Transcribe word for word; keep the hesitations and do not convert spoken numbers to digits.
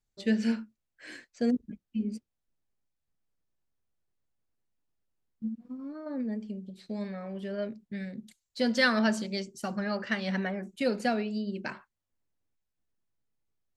觉得真的挺哦，那挺不错呢。我觉得，嗯，就这样的话，其实给小朋友看也还蛮有具有教育意义吧。